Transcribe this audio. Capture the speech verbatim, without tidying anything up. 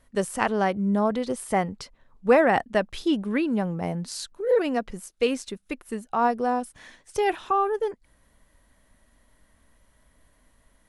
The satellite nodded assent, whereat the pea-green young man, screwing up his face to fix his eyeglass, stared harder than